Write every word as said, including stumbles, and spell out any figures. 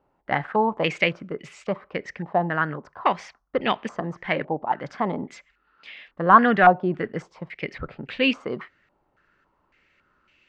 Therefore, they stated that the certificates confirmed the landlord's costs, but not the sums payable by the tenant. The landlord argued that the certificates were conclusive,